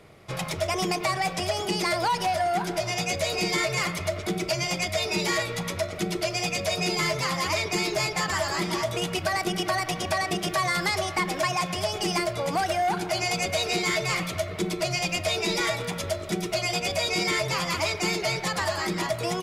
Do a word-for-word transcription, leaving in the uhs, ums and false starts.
Que han inventado el tilinguilán, óyelo. Tiene que tinguilanga, tiene que tinguilán, tiene que tinguilanga. La gente inventa para bailar. Tiki para, tiki para, tiki para, tiki para, mamita, ven baila tilinguilán como yo. Tiene que tinguilanga, tiene que tinguilán, tiene que tinguilanga. La gente inventa para bailar.